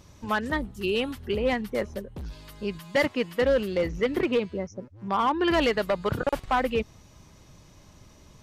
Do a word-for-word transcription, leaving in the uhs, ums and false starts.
మొన్న game play అంతే అసలు ఇద్దరికిద్దరు లెజెండరీ గేమ్ ప్లే అసలు మామూలుగా లేదబ్బా బుర్ర పాడు గేమ్